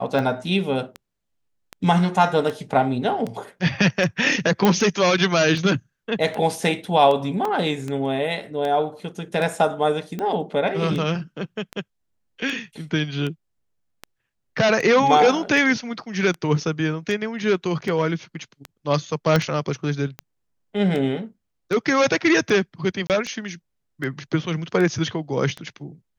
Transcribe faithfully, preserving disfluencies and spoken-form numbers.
alternativa, mas não tá dando aqui pra mim, não. É conceitual demais, né? É conceitual demais, não é, não é algo que eu tô interessado mais aqui, não. Peraí. Aham. Entendi. Cara, eu, eu não Mas, tenho isso muito com diretor, sabia? Não tem nenhum diretor que eu olho e fico tipo, nossa, sou apaixonado pelas coisas dele. uhum. Eu, que- eu até queria ter, porque tem vários filmes de de pessoas muito parecidas que eu gosto, tipo.